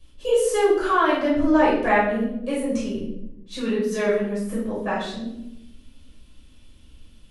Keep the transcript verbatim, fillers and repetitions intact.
"He's so kind and polite, Brownie, isn't he?" she would observe in her simple fashion.